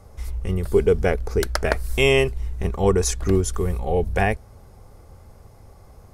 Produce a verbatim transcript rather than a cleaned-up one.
and you put the back plate back in, and all the screws going all back